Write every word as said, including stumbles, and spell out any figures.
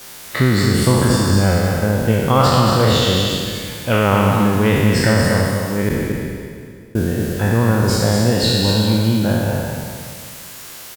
Cruise focuses now, I think, asking questions around you know, where things come from. Where, I don't understand this. What do you mean by that?